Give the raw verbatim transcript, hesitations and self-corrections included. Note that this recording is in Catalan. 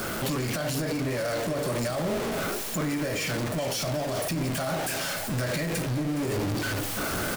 Les autoritats de Guinea Equatorial prohibeixen qualsevol activitat d'aquest moviment.